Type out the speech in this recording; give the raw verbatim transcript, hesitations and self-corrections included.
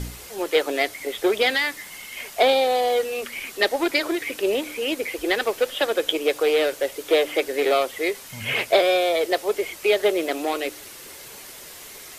Ότι έχουν έρθει Χριστούγεννα. Ε, να πούμε ότι έχουν ξεκινήσει ήδη, ξεκινάνε από αυτό το Σαββατοκύριακο οι εορταστικές εκδηλώσεις. Mm-hmm. ε, να πούμε ότι η εισιτήρια δεν είναι μόνο